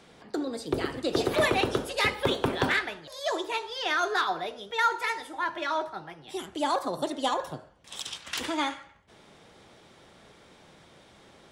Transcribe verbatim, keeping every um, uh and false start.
动不动就请假，这点点做人你这点嘴折吧吧你！你有一天你也要老了，你不要站着说话，不腰疼啊你！哎呀，不腰疼，我何止不腰疼？你看看。